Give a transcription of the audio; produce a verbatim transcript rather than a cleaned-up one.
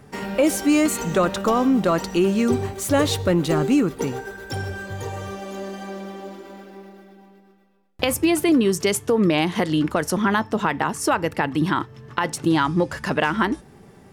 S B S dot com dot a u slash Punjabi ਉੱਤੇ। S B S ਦੇ news desk ਤੋਂ ਮੈਂ ਹਰਲੀਨ ਕੌਰ ਸੋਹਾਣਾ ਤੁਹਾਡਾ ਸਵਾਗਤ ਕਰਦੀ ਹਾਂ। ਅੱਜ ਦੀਆਂ ਮੁੱਖ ਖਬਰਾਂ ਹਨ।